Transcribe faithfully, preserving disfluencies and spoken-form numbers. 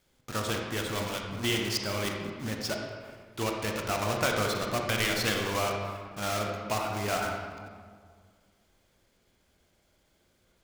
prosenttia Suomen viennistä oli metsätuotteita tavalla tai toisella, paperia, sellua, pahvia,